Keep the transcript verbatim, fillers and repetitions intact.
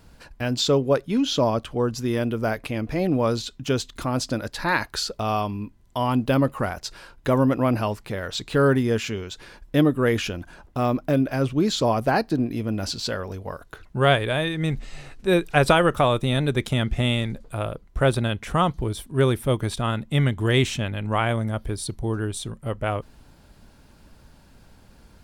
And so what you saw towards the end of that campaign was just constant attacks um, on Democrats, government-run healthcare, security issues, immigration. Um, and as we saw, that didn't even necessarily work. Right. I mean, the, as I recall, at the end of the campaign, uh, President Trump was really focused on immigration and riling up his supporters about